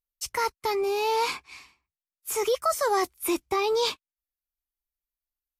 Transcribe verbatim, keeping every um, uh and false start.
きかったね。次こそは絶対に。